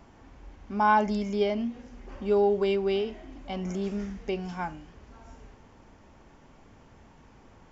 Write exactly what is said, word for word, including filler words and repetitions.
Mah Li Lian Yeo Wei Wei and Lim Peng Han